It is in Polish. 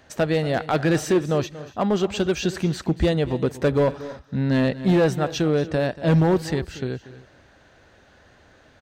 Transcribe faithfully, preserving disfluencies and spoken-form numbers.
Stawienie, agresywność, a może przede wszystkim skupienie wobec tego, ile znaczyły te emocje przy